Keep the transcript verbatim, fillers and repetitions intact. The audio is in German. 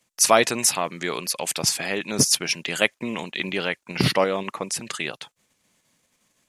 Zweitens haben wir uns auf das Verhältnis zwischen direkten und indirekten Steuern konzentriert.